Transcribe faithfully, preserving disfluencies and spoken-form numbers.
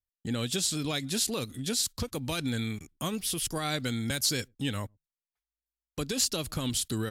You know, just like, just look, just click a button and unsubscribe and that's it, you know. But this stuff comes through